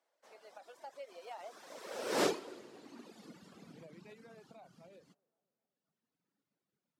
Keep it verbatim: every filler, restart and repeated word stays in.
Que te pasó esta serie ya, ¿eh? Mira, viste, hay una detrás, a ver.